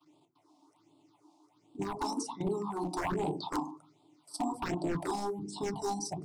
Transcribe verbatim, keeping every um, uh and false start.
老闆請我去九龍塘科發道街餐廳食